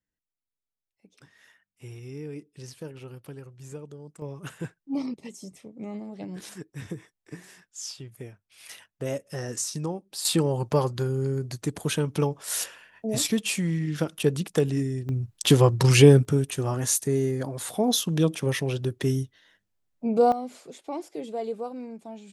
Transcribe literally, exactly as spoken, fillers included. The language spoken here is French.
Ok. Et oui, j'espère que j'aurai pas l'air bizarre devant toi. Non, pas du tout. Non, non, vraiment. Super. Ben, euh, sinon, si on repart de, de tes prochains plans, Ouais. est-ce que tu, enfin, tu as dit que t'allais, tu vas bouger un peu, tu vas rester en France ou bien tu vas changer de pays? Ben, f- je pense que je vais aller voir, m- enfin, je